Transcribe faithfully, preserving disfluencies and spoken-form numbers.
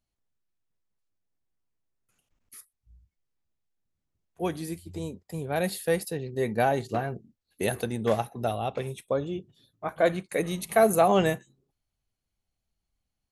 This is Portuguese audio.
Pô, dizem que tem, tem várias festas legais lá perto ali do Arco da Lapa. A gente pode marcar de, de, de casal, né?